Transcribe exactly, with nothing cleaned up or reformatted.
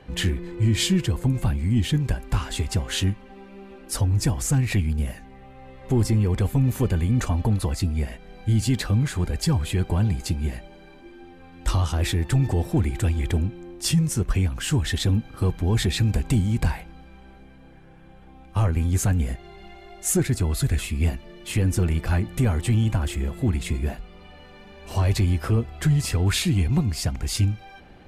致与师者风范于一身的大学教师，从教三十余年，不仅有着丰富的临床工作经验以及成熟的教学管理经验，他还是中国护理专业中亲自培养硕士生和博士生的第一代。二零一三年，四十九岁的许燕选择离开第二军医大学护理学院，怀着一颗追求事业梦想的心，